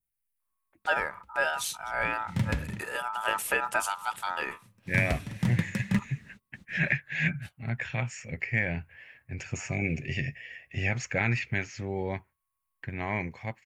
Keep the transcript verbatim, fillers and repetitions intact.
Ja. Ah, krass, okay. Interessant. Ich, ich habe es gar nicht mehr so genau im Kopf.